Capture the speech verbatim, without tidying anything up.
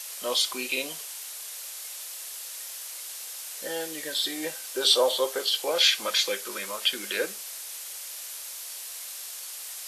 No squeaking. And you can see this also fits flush, much like the Limo two did.